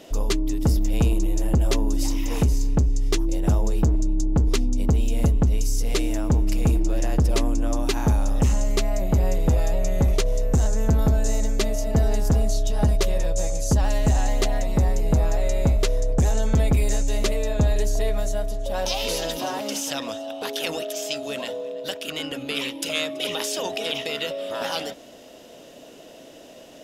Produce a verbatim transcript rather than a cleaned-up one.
Go through this pain and I know it's a phase, and I wait. In the end they say I'm okay, but I don't know how. Hey, hey, hey, hey. I've been mumbling and missing all these things to try to get her back inside. Hey, hey, hey, hey. I'm gonna make it up the hill, had to save myself to try to feel alive. Summer, I can't wait to see winter. Looking in the mirror, damn, man, my soul getting bitter.